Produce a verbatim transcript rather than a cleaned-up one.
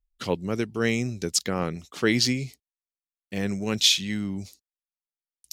called Mother Brain that's gone crazy. And once you